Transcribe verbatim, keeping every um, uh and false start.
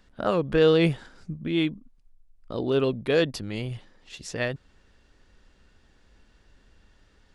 "Oh, Billy, be a little good to me," she said.